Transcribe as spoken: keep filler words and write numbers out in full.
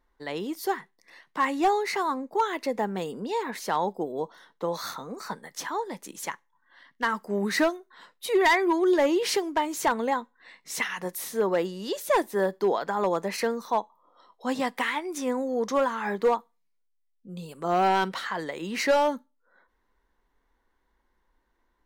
雷钻把腰上挂着的每面小鼓都狠狠地敲了几下，那鼓声居然如雷声般响亮，吓得刺猬一下子躲到了我的身后，我也赶紧捂住了耳朵。你们怕雷声？